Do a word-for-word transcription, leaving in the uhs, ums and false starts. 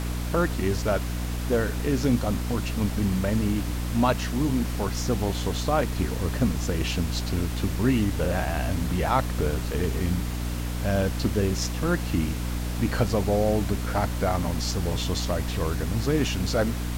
Turkey is that there isn't, unfortunately, many much room for civil society organizations to, to breathe and be active in uh, today's Turkey because of all the crackdown on civil society organizations. And